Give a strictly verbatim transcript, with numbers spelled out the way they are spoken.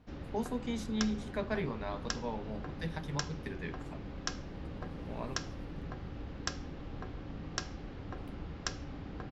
放送禁止に引っかかるような言葉をもう本当に吐きまくってるというか、もうあの